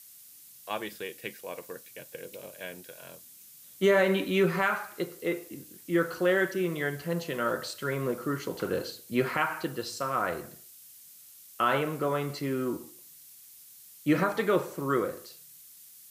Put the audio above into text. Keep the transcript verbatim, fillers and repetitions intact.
obviously it takes a lot of work to get there, though. And uh, yeah, and you, you have it, it. Your clarity and your intention are extremely crucial to this. You have to decide. I am going to. You have to go through it.